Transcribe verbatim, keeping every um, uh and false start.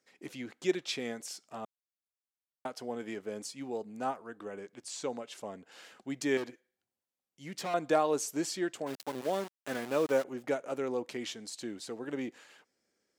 If you get a chance um, out to one of the events, you will not regret it. It's so much fun. We did Utah and Dallas this year, twenty twenty-one, and I know that we've got other locations too. So we're going to be